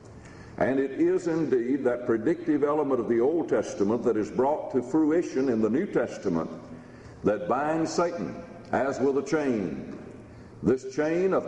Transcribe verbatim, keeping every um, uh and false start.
And it is indeed that predictive element of the Old Testament that is brought to fruition in the New Testament that binds Satan as with a chain. This chain of